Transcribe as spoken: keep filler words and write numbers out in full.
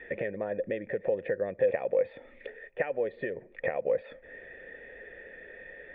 that came to mind that maybe could pull the trigger on Pitt. Cowboys. Cowboys too. Cowboys.